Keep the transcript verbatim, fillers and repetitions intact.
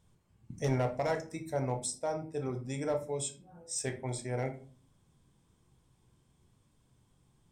En la práctica, no obstante, los dígrafos se consideran